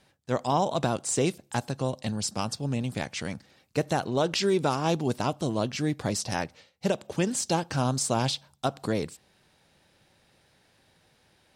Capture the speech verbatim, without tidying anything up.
They're all about safe, ethical, and responsible manufacturing. Get that luxury vibe without the luxury price tag. Hit up quince.com slash upgrade.